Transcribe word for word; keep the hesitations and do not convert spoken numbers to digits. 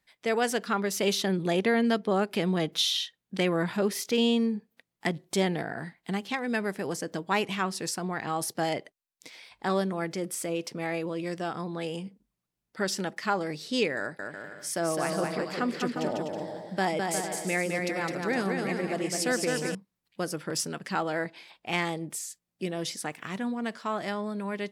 There was a conversation later in the book in which they were hosting a dinner, and I can't remember if it was at the White House or somewhere else, but Eleanor did say to Mary, well, you're the only person of color here, so, so I hope I you're comfortable. comfortable. But, but Mary, Mary looked around the room, and everybody serving was a person of color, and you know, she's like, I don't want to call Eleanor to